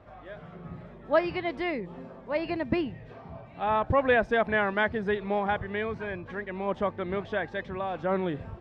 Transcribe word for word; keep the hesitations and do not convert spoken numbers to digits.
Yeah. What are you going to do? What are you going to be? Uh, probably ourselves now in Macca's, eating more Happy Meals and drinking more chocolate milkshakes, extra large only.